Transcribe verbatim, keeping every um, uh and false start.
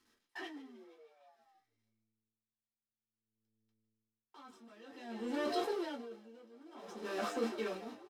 아 정말요? 그냥 늦어 조금이라도 늦어도 상관없어요? 약속 이런 거?